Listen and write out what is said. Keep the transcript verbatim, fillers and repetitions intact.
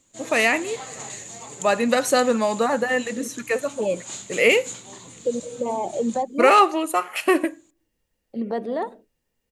عارفة يعني. وبعدين بقى بسبب الموضوع ده لبس في كذا حوار. الايه؟ ال- البدلة. برافو صح. البدلة.